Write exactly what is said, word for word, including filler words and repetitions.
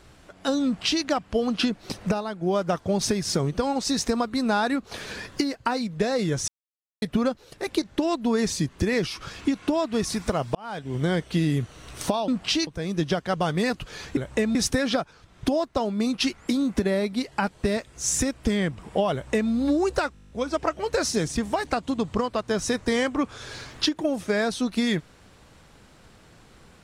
antiga ponte da Lagoa da Conceição. Então é um sistema binário e a ideia é que todo esse trecho e todo esse trabalho, né, que falta ainda de acabamento esteja totalmente entregue até setembro. Olha, é muita coisa para acontecer. Se vai estar tudo pronto até setembro, te confesso que